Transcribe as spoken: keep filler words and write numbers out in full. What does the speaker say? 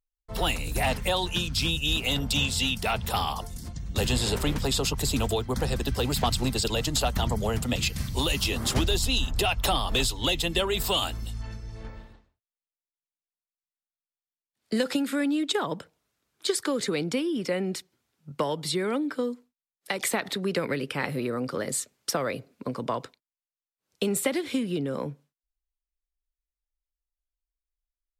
Playing at legends dot com. Legends is a free-to-play social casino. Void where prohibited. Play responsibly. Visit legends dot com for more information. Legends with a Z dot com is legendary fun. Looking for a new job? Just go to Indeed and Bob's your uncle. Except we don't really care who your uncle is. Sorry, Uncle Bob. Instead of who you know,